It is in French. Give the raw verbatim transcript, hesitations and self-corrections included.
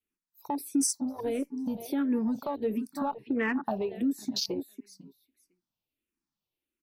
Francis Mouret détient le record de victoires finales avec douze succès.